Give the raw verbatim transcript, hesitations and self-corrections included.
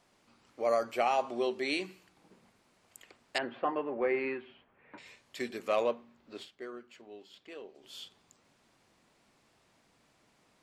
what our job will be, and some of the ways to develop the spiritual skills